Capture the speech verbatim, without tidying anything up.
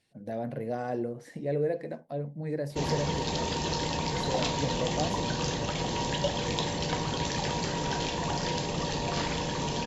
daban regalos, y algo era que era algo muy gracioso era que, o sea, los papás